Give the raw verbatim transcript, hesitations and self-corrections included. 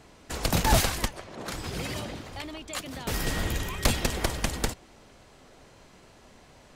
Enemy taken down.